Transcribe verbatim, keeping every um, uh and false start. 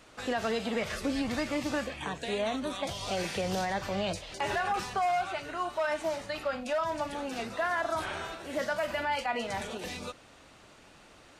Y la cogió Yuribe. Oye, Yuribe, ¿qué es eso? Haciéndose el que no era con él. Estamos todos en grupo, a veces estoy con John, vamos en el carro y se toca el tema de Karina, sí.